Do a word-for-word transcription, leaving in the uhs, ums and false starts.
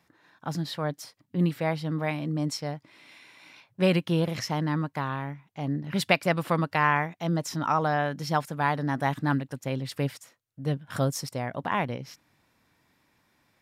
Als een soort universum waarin mensen wederkerig zijn naar elkaar. En respect hebben voor elkaar. En met z'n allen dezelfde waarden nadragen. Namelijk dat Taylor Swift de grootste ster op aarde is.